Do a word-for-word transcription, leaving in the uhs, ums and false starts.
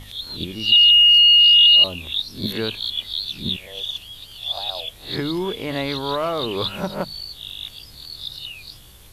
Good. Two in a row.